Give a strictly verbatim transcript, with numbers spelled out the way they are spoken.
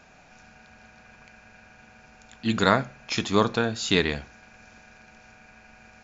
игра четвертая серия